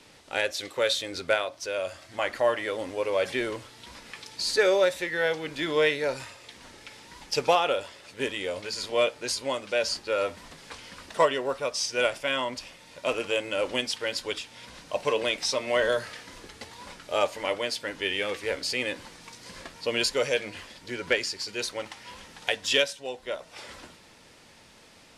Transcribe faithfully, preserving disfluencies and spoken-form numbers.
I had some questions about uh, my cardio and what do I do. So I figure I would do a uh, Tabata video. This is what this is one of the best uh, cardio workouts that I found, other than uh, wind sprints, which I'll put a link somewhere uh, for my wind sprint video if you haven't seen it. So let me just go ahead and do the basics of this one. I just woke up.